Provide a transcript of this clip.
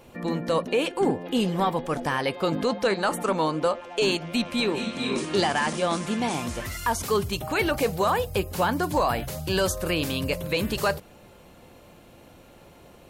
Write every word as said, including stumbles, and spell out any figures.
punto e u, il nuovo portale con tutto il nostro mondo e di più. La radio on demand. Ascolti quello che vuoi e quando vuoi. Lo streaming ventiquattro